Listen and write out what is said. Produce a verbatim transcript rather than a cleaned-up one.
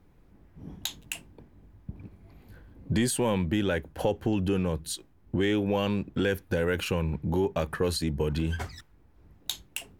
This one be like purple donut, where one left direction go across the body.